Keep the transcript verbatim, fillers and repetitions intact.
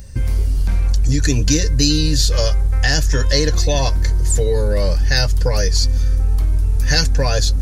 You can get these uh, after eight o'clock for uh, half price. Half price